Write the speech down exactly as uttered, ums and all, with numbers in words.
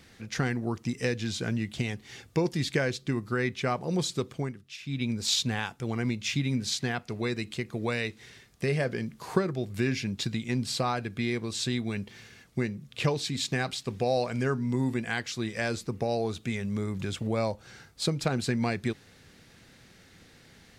to try and work the edges, and you can. Both these guys do a great job, almost to the point of cheating the snap. And when I mean cheating the snap, the way they kick away, they have incredible vision to the inside to be able to see when when Kelce snaps the ball, and they're moving actually as the ball is being moved as well. Sometimes they might be